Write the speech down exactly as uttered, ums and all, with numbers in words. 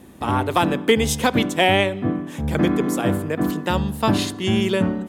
Badewanne bin ich Kapitän, kann mit dem Seifenäpfchen Dampfer spielen.